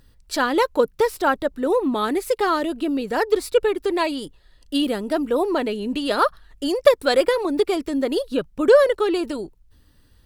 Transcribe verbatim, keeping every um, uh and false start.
చాలా కొత్త స్టార్టప్లు మానసిక ఆరోగ్యం మీద దృష్టి పెడుతున్నాయి! ఈ రంగంలో మన ఇండియా ఇంత త్వరగా ముందుకెళ్తుందని ఎప్పుడూ అనుకోలేదు.